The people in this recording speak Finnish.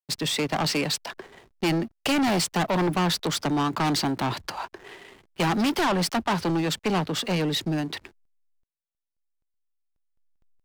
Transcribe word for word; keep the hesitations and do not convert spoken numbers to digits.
siitä asiasta, niin kenestä on vastustamaan kansan tahtoa? Ja mitä olisi tapahtunut, jos Pilatus ei olisi myöntynyt?